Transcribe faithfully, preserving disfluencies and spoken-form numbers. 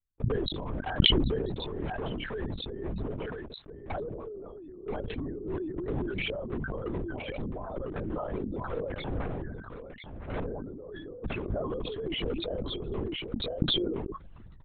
based on actions, based on action traits, traits. I don't want to know you like you, you in your shopping cart, at the bottom and not in the collection. I want to know you if you have a patient answer, patient answer.